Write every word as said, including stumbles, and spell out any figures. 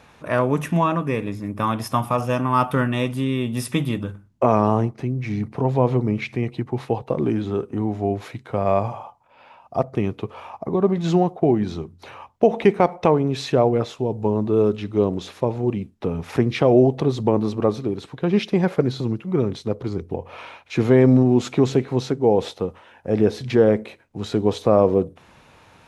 É o último ano deles, então eles estão fazendo a turnê de despedida. Ah, entendi. Provavelmente tem aqui por Fortaleza. Eu vou ficar atento. Agora me diz uma coisa. Por que Capital Inicial é a sua banda, digamos, favorita, frente a outras bandas brasileiras? Porque a gente tem referências muito grandes, né? Por exemplo, ó, tivemos que eu sei que você gosta, L S Jack, você gostava.